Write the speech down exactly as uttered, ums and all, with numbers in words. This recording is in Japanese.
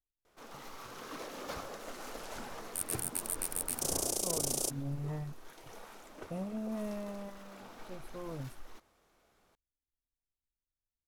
そうですね。えーっと、そうです。